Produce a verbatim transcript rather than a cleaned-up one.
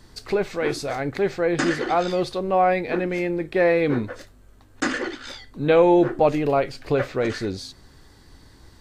It's Cliff Racer, and Cliff Racer are the most annoying enemy in the game. Nobody likes Cliff Racers.